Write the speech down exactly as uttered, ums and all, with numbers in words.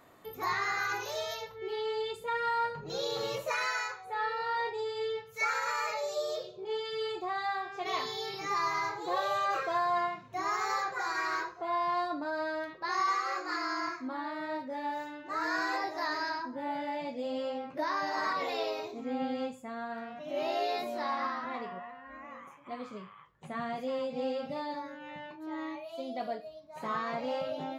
Navishri. Sa re re ga. Sing double. Sa re.